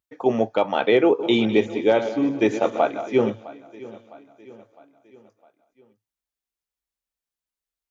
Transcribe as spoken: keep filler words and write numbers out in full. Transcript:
como camarero e investigar su desaparición.